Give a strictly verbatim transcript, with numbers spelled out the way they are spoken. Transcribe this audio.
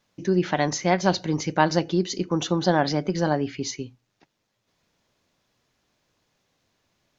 diferenciats els principals equips i consums energètics de l'edifici.